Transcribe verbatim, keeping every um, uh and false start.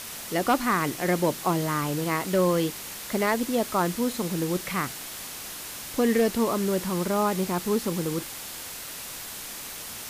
แล้วก็ผ่านระบบออนไลน์นะคะโดยคณะวิทยากรผู้ทรงคุณวุฒิค่ะพลเรือโทอำนวยทองรอดนะคะผู้ทรงคุณวุฒิ